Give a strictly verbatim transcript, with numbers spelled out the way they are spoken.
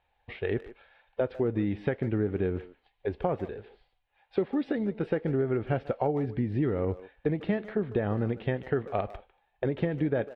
shape, that's where the second derivative is positive. So if we're saying that the second derivative has to always be zero, then it can't curve down and it can't curve up, and it can't do that